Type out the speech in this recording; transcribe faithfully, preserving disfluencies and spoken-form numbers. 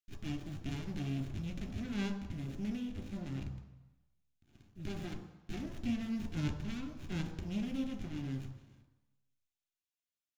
Visit